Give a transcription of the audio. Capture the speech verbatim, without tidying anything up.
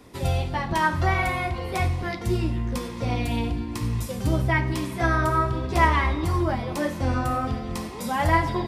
C'est pas parfait cette petite coquette, c'est pour ça qu'il semble qu'à nous elle ressemble. Voilà ce qu'on